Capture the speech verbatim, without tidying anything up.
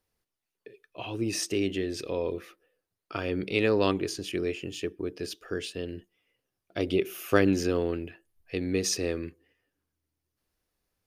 all these stages of I'm in a long distance relationship with this person. I get friend zoned. I miss him.